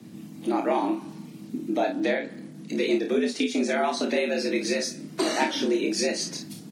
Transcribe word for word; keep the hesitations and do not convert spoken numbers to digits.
not wrong, but there, in the Buddhist teachings, there are also devas that exist, that actually exist.